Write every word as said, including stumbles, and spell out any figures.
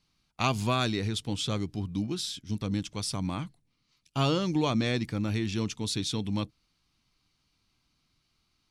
A Vale é responsável por duas, juntamente com a Samarco. A Anglo América, na região de Conceição do Mato